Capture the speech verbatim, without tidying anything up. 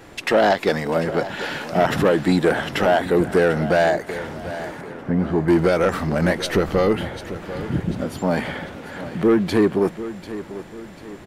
track anyway, but after I beat a track out there and back, things will be better for my next trip out. That's my bird table.